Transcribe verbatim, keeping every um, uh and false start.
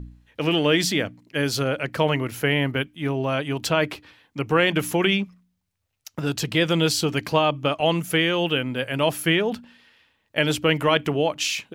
a little easier as a, a Collingwood fan, but you'll uh, you'll take the brand of footy, the togetherness of the club uh, on field and and off field, and it's been great to watch.